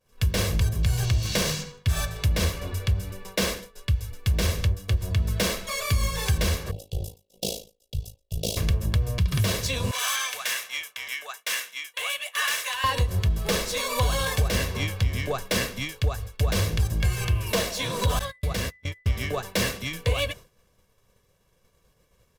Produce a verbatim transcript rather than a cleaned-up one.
What you want? What you what you baby?